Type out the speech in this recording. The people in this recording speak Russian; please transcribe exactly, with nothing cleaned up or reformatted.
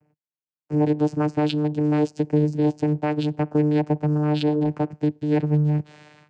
Наряду с массажем и гимнастикой известен также такой метод омоложения, как тепирование.